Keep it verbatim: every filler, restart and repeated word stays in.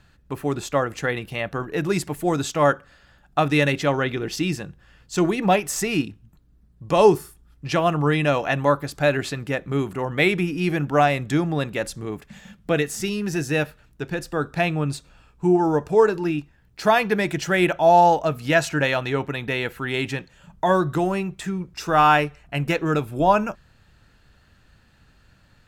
before the start of training camp, or at least before the start of the N H L regular season. So we might see both John Marino and Marcus Pettersson get moved, or maybe even Brian Dumoulin gets moved. But it seems as if the Pittsburgh Penguins, who were reportedly trying to make a trade all of yesterday on the opening day of free agent, are going to try and get rid of one